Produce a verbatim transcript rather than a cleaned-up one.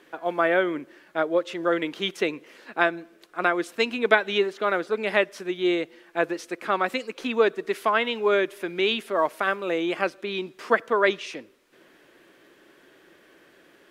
on my own uh, watching Ronan Keating. Um, and I was thinking about the year that's gone. I was looking ahead to the year uh, that's to come. I think the key word, the defining word for me, for our family, has been preparation.